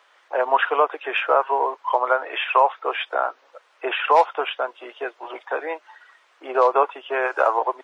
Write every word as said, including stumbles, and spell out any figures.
مشکلات کشور رو کاملا اشراف داشتن اشراف داشتن که یکی از بزرگترین ایراداتی که در واقع